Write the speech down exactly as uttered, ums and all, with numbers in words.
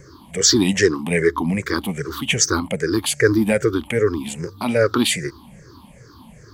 Lo si legge in un breve comunicato dell'ufficio stampa dell'ex candidato del peronismo alla presidenza.